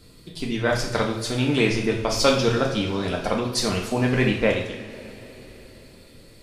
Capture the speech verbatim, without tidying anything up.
Vecchie diverse traduzioni inglesi del passaggio relativo nella traduzione funebre di Pericle.